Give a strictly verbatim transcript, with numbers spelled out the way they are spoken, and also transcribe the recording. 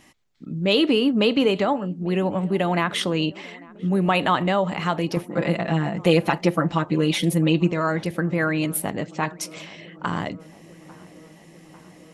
maybe, maybe they don't. We don't. We don't actually. We might not know how they differ. Uh, they affect different populations, and maybe there are different variants that affect. Uh,